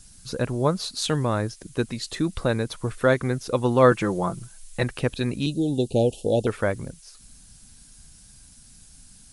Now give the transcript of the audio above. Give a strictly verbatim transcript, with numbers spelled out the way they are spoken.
at once surmised that these two planets were fragments of a larger one, and kept an eager lookout for other fragments.